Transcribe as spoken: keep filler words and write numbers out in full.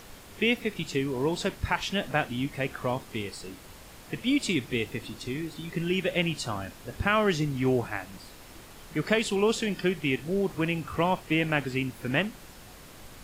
Beer fifty-two are also passionate about the U K craft beer scene. The beauty of Beer fifty-two is that you can leave at any time. The power is in your hands. Your case will also include the award-winning craft beer magazine Ferment,